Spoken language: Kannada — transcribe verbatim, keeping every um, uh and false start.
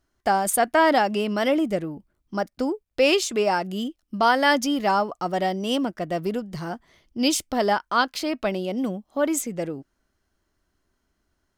ತ ಸತಾರಾಗೆ ಮರಳಿದರು ಮತ್ತು ಪೇಶ್ವೆಯಾಗಿ ಬಾಲಾಜಿ ರಾವ್ ಅವರ ನೇಮಕದ ವಿರುದ್ಧ ನಿಷ್ಫಲ ಆಕ್ಷೇಪಣೆಯನ್ನು ಹೊರಿಸಿದರು.